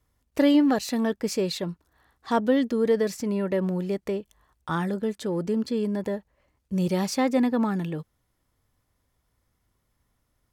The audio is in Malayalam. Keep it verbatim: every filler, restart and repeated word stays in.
ഇത്രയും വർഷങ്ങൾക്ക് ശേഷം ഹബിൾ ദൂരദർശിനിയുടെ മൂല്യത്തെ ആളുകൾ ചോദ്യം ചെയ്യുന്നത് നിരാശാജനകമാണല്ലോ.